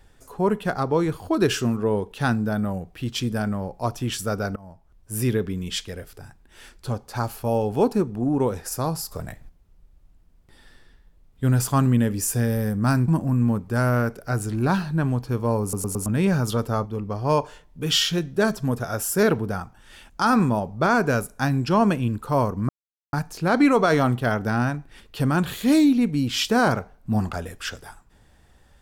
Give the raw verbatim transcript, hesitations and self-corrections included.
کرک عبای خودشون رو کندن و پیچیدن و آتیش زدن و زیر بینیش گرفتن تا تفاوت بو رو احساس کنه. یونس خان می نویسه من اون مدت از لحن متوازنه حضرت عبدالبها به شدت متأثر بودم، اما بعد از انجام این کار مطلبی رو بیان کردن که من خیلی بیشتر منقلب شدم.